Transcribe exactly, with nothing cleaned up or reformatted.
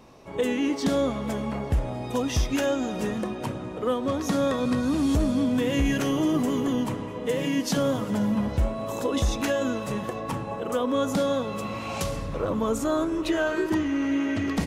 Ey canım hoş geldin Ramazanım, ey ruhum, ey canım hoş geldin Ramazan, Ramazan geldi.